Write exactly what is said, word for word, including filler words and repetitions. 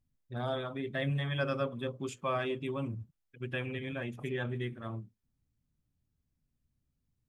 यार अभी टाइम नहीं मिला था तब जब पुष्पा आई थी वन। अभी टाइम नहीं मिला इसके लिए अभी देख रहा हूँ।